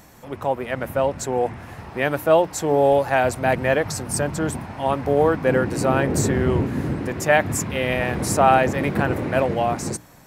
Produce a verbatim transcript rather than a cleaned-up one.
What we call the M F L tool. The M F L tool has magnetics and sensors on board that are designed to detect and size any kind of metal loss.